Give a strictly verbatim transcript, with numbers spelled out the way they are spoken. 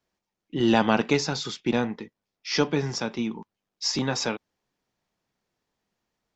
la Marquesa suspirante, yo pensativo, sin hacer